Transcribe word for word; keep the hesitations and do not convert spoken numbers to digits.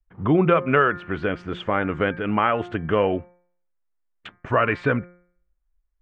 Gooned Up Nerds presents this fine event and miles to go. Friday, seventeenth